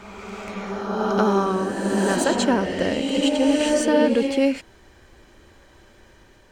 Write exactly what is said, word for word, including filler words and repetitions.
A na začátek, ještě než se do těch